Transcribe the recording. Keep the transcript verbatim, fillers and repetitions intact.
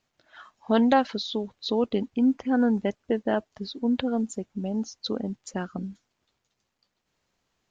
Honda versucht so den internen Wettbewerb des unteren Segments zu entzerren.